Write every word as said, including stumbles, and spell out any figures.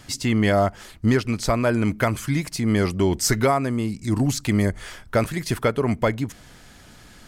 о межнациональном конфликте между цыганами и русскими, конфликте, в котором погиб